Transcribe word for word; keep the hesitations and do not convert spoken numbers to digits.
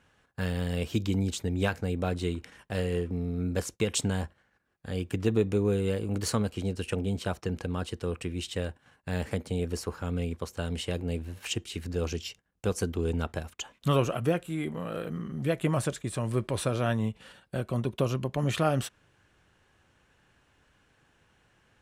higienicznym, jak najbardziej bezpieczne. Gdyby były, gdy są jakieś niedociągnięcia w tym temacie, to oczywiście chętnie je wysłuchamy i postaramy się jak najszybciej wdrożyć procedury naprawcze. No dobrze, a w, jaki, w jakie maseczki są wyposażani konduktorzy? Bo pomyślałem,